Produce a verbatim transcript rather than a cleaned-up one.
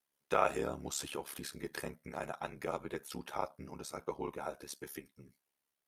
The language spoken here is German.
Daher muss sich auf diesen Getränken eine Angabe der Zutaten und des Alkoholgehaltes befinden.